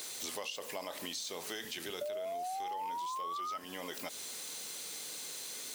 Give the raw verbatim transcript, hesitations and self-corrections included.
zwłaszcza w planach miejscowych, gdzie wiele terenów rolnych zostało zamienionych na